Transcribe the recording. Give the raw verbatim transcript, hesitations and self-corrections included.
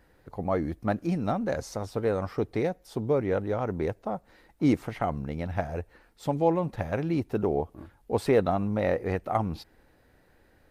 komma ut. Men innan dess, alltså redan sjuttioett, så började jag arbeta i församlingen här som volontär lite då. Mm. Och sedan med ett A M S.